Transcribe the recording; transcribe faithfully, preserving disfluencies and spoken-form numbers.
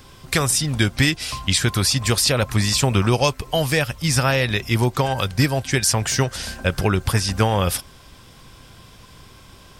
Aucun signe de paix. Il souhaite aussi durcir la position de l'Europe envers Israël, évoquant d'éventuelles sanctions pour le président français.